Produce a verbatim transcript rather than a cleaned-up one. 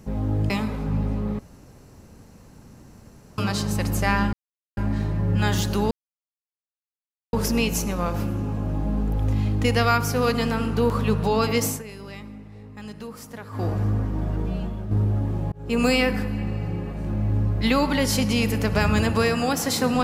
Наші серця, наш дух зміцнював. Ти давав сьогодні нам дух любові, сили, а не дух страху. І ми, як люблячі діти тебе, ми не боїмося, що